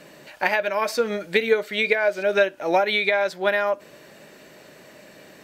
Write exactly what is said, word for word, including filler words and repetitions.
I have an awesome video for you guys. I know that a lot of you guys went out